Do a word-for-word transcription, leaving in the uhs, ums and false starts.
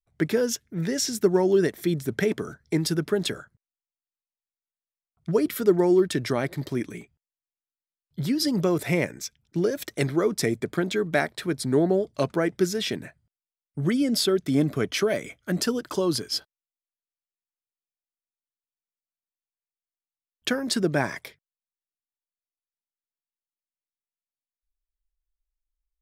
because this is the roller that feeds the paper into the printer. Wait for the roller to dry completely. Using both hands, lift and rotate the printer back to its normal upright position. Reinsert the input tray until it closes. Turn to the back.